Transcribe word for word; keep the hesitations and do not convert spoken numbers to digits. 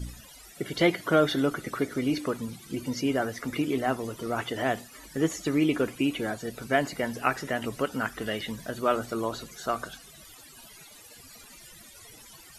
If you take a closer look at the quick release button, you can see that it's completely level with the ratchet head. Now this is a really good feature as it prevents against accidental button activation as well as the loss of the socket.